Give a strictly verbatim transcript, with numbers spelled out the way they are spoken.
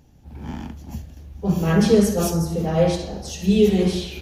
Und manches, was uns vielleicht als schwierig